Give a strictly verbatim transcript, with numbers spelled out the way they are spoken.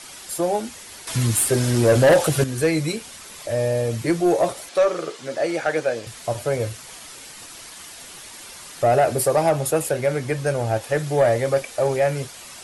نفسهم في المواقف اللي زي دي آه بيبقوا اخطر من اي حاجه تانية حرفيا. فلا بصراحه المسلسل جامد جدا وهتحبه وهيعجبك قوي يعني.